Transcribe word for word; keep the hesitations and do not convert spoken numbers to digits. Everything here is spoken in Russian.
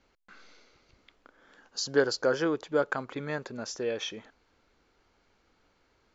сбер скажи у тебя комплименты настоящий